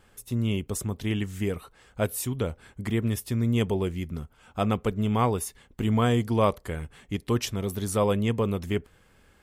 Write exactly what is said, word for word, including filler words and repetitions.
стене и посмотрели вверх. Отсюда гребня стены не было видно. Она поднималась, прямая и гладкая, и точно разрезала небо на две...